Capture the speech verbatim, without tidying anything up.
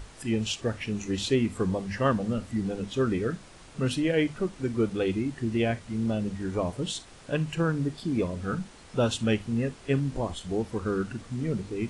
the instructions received from Moncharmin a few minutes earlier, Mercier took the good lady to the acting manager's office and turned the key on her, thus making it impossible for her to communicate